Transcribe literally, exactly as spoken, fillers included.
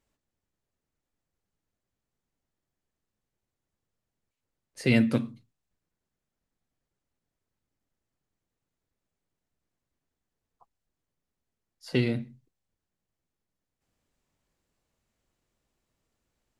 Sí, ento- sí,